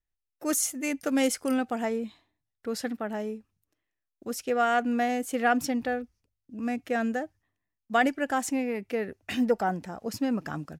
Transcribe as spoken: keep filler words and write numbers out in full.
कुछ दिन तो मैं स्कूल में पढ़ाई, ट्यूशन पढ़ाई। उसके बाद मैं श्री राम सेंटर में के अंदर वाणी प्रकाश के, के दुकान था, उसमें मैं काम करती